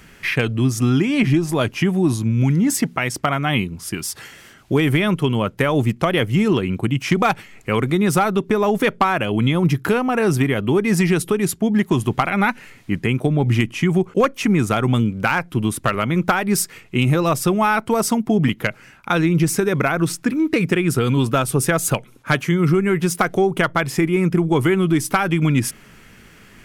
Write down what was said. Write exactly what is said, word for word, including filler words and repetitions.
dos legislativos municipais paranaenses. O evento no Hotel Vitória Villa, em Curitiba, é organizado pela UVEPAR, União de Câmaras, Vereadores e Gestores Públicos do Paraná, e tem como objetivo otimizar o mandato dos parlamentares em relação à atuação pública, além de celebrar os trinta e três anos da associação. Ratinho Júnior destacou que a parceria entre o governo do estado e município